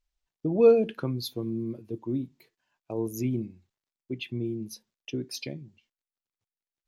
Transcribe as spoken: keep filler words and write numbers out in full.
The word comes from the Greek "elzine", which means "to exchange".